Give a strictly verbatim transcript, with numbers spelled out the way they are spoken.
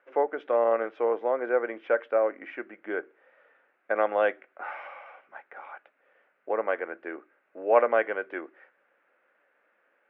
focused on, and so as long as everything checks out, you should be good. And I'm like, oh my God, what am I going to do? What am I going to do?